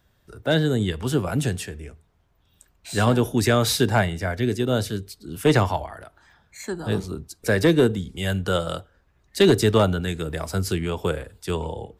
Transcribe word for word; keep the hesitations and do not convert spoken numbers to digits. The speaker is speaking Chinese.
但是呢也不是完全确定，然后就互相试探一下，这个阶段是非常好玩的。是的，在这个里面的这个阶段的那个两三次约会就